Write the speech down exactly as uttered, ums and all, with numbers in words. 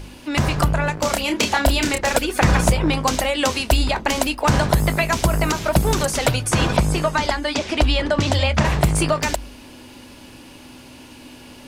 Me fui contra la corriente y también me perdí, fracasé, me encontré, lo viví y aprendí. Cuando te pega fuerte, más profundo es el beat, sí. Sigo bailando y escribiendo mis letras, sigo cantando.